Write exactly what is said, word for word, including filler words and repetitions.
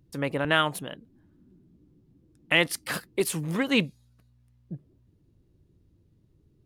to make an announcement. And it's it's really